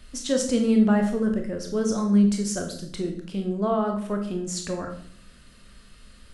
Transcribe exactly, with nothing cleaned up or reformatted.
Justinian by Philippicus was only to substitute King Log for King Storm.